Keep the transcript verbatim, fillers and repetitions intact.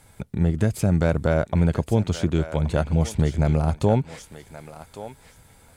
még decemberben, aminek a pontos időpontját most még nem látom.